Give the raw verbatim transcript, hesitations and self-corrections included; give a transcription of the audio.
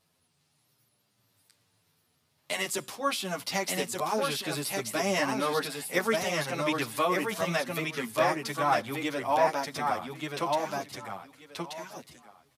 And it's a portion of text that bothers us because it's the ban. In other words, everything is going to be devoted from that victory back to God. You'll give it all back to God. You'll give it all back to God. Totality.